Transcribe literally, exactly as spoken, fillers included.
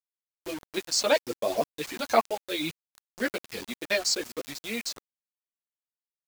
we can select the bar. If you look up on the ribbon here, you can now see we've got these new